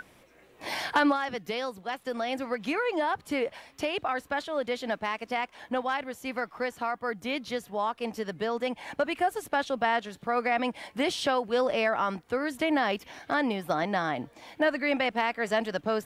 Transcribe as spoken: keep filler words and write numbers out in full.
I'm live at Dale's Weston Lanes, where we're gearing up to tape our special edition of Pack Attack. Now, wide receiver Chris Harper did just walk into the building, but because of Special Badgers programming, this show will air on Thursday night on Newsline nine. Now, the Green Bay Packers enter the post